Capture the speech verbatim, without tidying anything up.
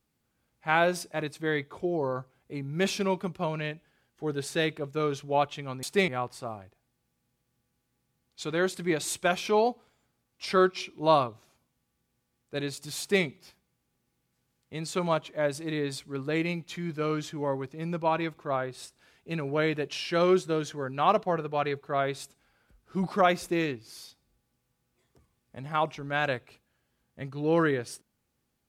has at its very core a missional component for the sake of those watching on the outside. So there's to be a special church love that is distinct insomuch as it is relating to those who are within the body of Christ in a way that shows those who are not a part of the body of Christ who Christ is and how dramatic and glorious